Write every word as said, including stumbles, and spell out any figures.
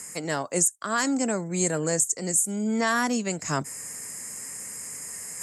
right now is I'm going to read a list, and it's not even complicated.